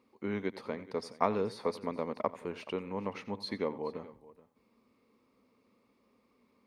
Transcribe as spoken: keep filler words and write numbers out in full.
Ölgetränkt, dass alles, was man damit abwischte, nur noch schmutziger wurde.